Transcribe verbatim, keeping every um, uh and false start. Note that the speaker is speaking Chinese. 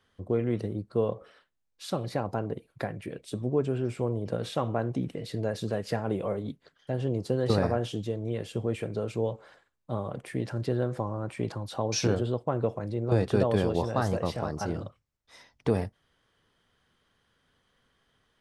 规律的一个上下班的一个感觉，只不过就是说你的上班地点现在是在家里而已，但是你真的下班时间，你也是会选择说，呃，去一趟健身房啊，去一趟超市，就是换个环境，让你知道说现在是在下班了。对。